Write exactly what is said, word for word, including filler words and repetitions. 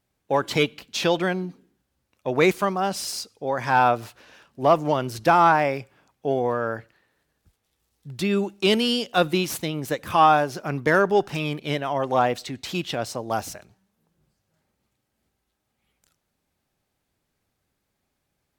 or take children away from us, or have loved ones die, or do any of these things that cause unbearable pain in our lives to teach us a lesson.